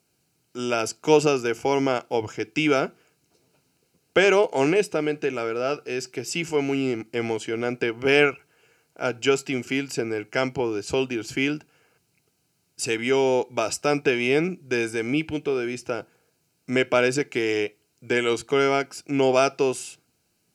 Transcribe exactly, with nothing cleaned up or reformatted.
las cosas de forma objetiva, pero honestamente la verdad es que sí fue muy emocionante ver a Justin Fields en el campo de Soldiers Field. Se vio bastante bien. Desde mi punto de vista, me parece que de los quarterbacks novatos